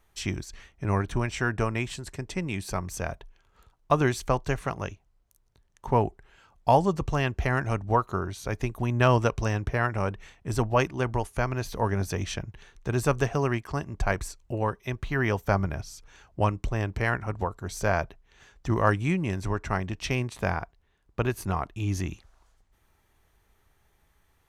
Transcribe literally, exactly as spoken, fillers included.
issues in order to ensure donations continue, some said. Others felt differently. Quote, all of the Planned Parenthood workers, I think we know that Planned Parenthood is a white liberal feminist organization that is of the Hillary Clinton types or imperial feminists, one Planned Parenthood worker said. Through our unions, we're trying to change that, but it's not easy.